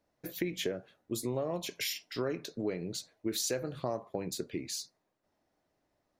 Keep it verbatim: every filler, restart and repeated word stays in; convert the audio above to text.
feature was large straight wings with seven hardpoints apiece.